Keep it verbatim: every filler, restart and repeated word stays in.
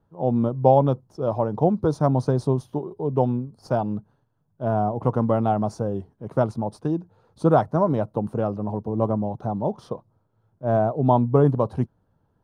Om barnet har en kompis hemma hos sig så stå, och de sen eh, och klockan börjar närma sig kvällsmatstid, så räknar man med att de föräldrarna håller på att laga mat hemma också. Eh, och man börjar inte bara trycka